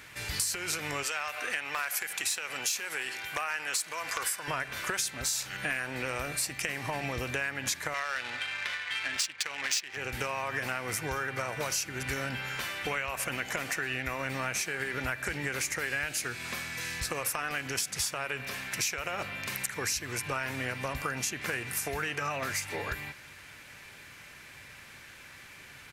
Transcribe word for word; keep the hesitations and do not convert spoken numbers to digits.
Susan was out in my fifty-seven Chevy buying this bumper for my Christmas, and uh, she came home with a damaged car, and and she told me she hit a dog, and I was worried about what she was doing way off in the country, you know, in my Chevy, but I couldn't get a straight answer. So I finally just decided to shut up. Of course, she was buying me a bumper, and she paid forty dollars for it.